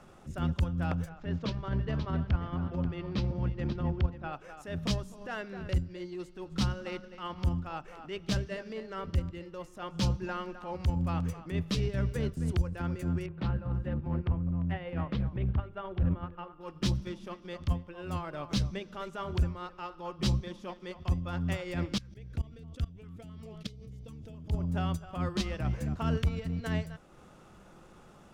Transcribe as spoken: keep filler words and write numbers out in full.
Sakota, say some man them a talk, but me know them no water. Say first time bed me used to call it a mocha. The girl them in a bed in dust and bubble and come up. Me favorite soda me we call us seven up. Hey yo, me concern with them a go do fi shut me up, Lord. Me concern with them a go do me shut me up. Hey um, me come me travel from Kingston to Outer Parade. Call late night.